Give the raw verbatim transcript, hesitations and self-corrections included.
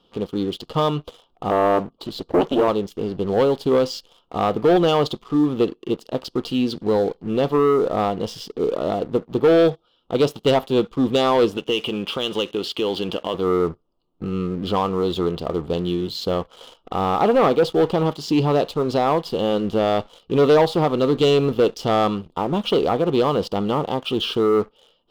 for years to come, uh, to support the audience that has been loyal to us. Uh, the goal now is to prove that its expertise will never uh, necessarily... Uh, the, the goal, I guess, that they have to prove now is that they can translate those skills into other um, genres or into other venues. So, uh, I don't know. I guess we'll kind of have to see how that turns out. And, uh, you know, they also have another game that um, I'm actually... I got to be honest, I'm not actually sure